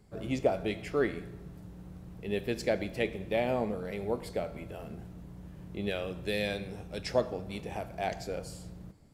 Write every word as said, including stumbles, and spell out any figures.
He's got a big tree, and if it's got to be taken down or any work's got to be done, you know, then a truck will need to have access